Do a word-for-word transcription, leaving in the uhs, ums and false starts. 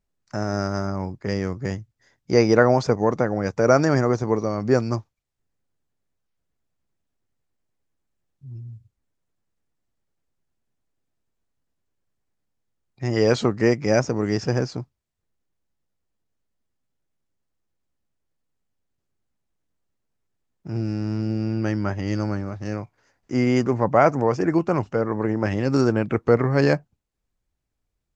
Ah, ok, ok. Y Akira cómo se porta, como ya está grande, imagino que se porta más bien, ¿no? Mm. ¿Y eso qué? ¿Qué hace? ¿Por qué dices eso? Mm, me imagino, me imagino. ¿Y tu papá, tu papá sí le gustan los perros? Porque imagínate tener tres perros allá.